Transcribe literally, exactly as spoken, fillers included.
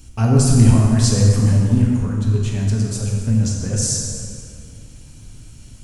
I was to be hung or saved from Henry according to the chances of such a thing as this.